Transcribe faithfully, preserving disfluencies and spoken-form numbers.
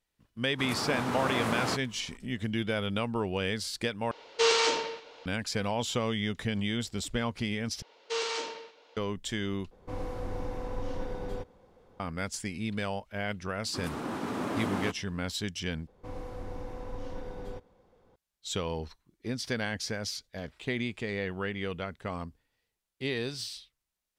maybe send Marty a message. You can do that a number of ways. Get Marty next, and also you can use the Smailkey Instant. Go to um, that's the email address, and he will get your message. And so instant access at K D K A radio dot com is